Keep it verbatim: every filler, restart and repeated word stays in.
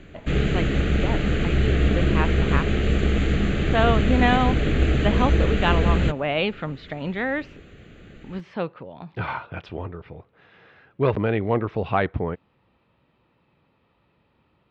It's like, yes, I do. This has to happen. So, you know, the help that we got along the way from strangers was so cool. Ah, that's wonderful. Well, many wonderful high points.